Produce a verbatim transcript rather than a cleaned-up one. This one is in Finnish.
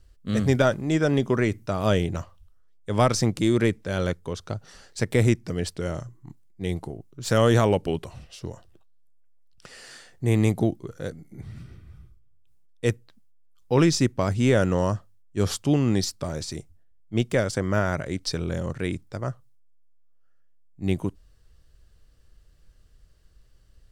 Mm. Et niitä niitä niinku riittää aina. Ja varsinkin yrittäjälle, koska se kehittämistyö, niinku, se on ihan loputon sua. Niin niinku, et olisipa hienoa, jos tunnistaisi, mikä se määrä itselleen on riittävä. Niinku